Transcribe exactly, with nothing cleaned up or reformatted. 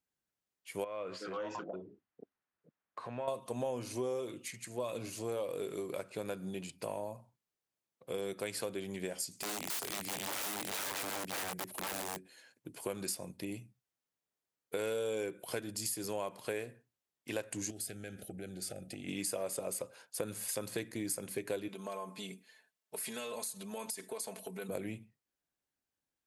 Tu vois, C'est c'est vrai, c'est vrai. comment, comment un joueur, tu, tu vois, un joueur euh, à qui on a donné du temps, euh, quand il sort de l'université, il il vient, il vient bien des problèmes, des problèmes de santé. Euh, près de dix saisons après, il a toujours ces mêmes problèmes de santé. Et ça, ça, ça, ça ne, ça ne fait que, ça ne fait qu'aller de mal en pire. Au final, on se demande c'est quoi son problème à lui.